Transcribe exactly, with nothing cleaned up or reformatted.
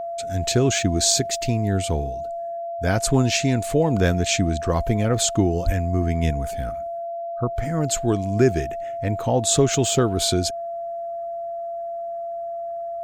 until she was sixteen years old. That's when she informed them that she was dropping out of school and moving in with him. Her parents were livid and called social services